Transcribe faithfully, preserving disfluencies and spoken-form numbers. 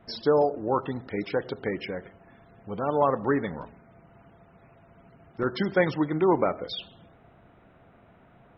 still working paycheck to paycheck without a lot of breathing room. There are two things we can do about this.